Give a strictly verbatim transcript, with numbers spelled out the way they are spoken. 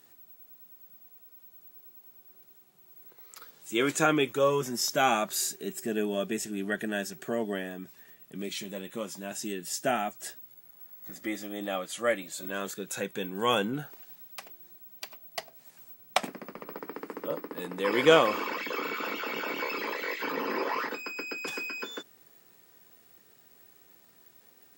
See, every time it goes and stops, it's going to uh, basically recognize the program and make sure that it goes. Now see, it stopped, because basically now it's ready. So now it's going to type in run. Oh, and there we go.